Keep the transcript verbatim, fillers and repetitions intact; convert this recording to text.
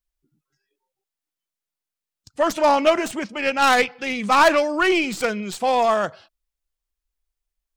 First of all, notice with me tonight the vital reasons for